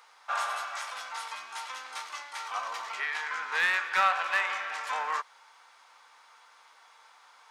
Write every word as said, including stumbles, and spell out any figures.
Out here they've got a name for